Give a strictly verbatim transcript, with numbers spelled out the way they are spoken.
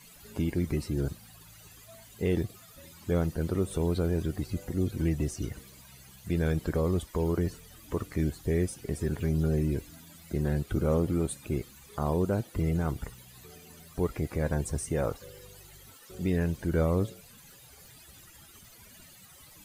Tiro y de Sidón. Él, levantando los ojos hacia sus discípulos, les decía: Bienaventurados los pobres, porque de ustedes es el reino de Dios. Bienaventurados los que ahora tienen hambre, porque quedarán saciados. Bienaventurados